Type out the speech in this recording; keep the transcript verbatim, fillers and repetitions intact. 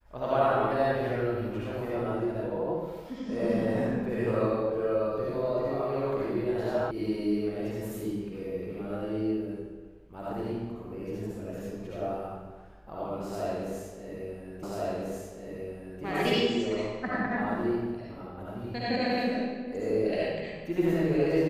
O sea, para no tener incluso emocionalmente tampoco, eh, pero, pero tengo, tengo amigos que viven allá y me dicen sí, que, que Madrid, Madrid, como dicen, se parece mucho a, a Buenos Aires. Eh, Buenos Aires. Eh, Madrid. Madrid. Madrid. Eh, tiene que ser